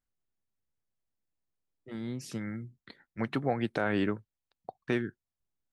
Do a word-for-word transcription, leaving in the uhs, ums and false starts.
Sim, sim. Muito bom Guitar Hero. Teve.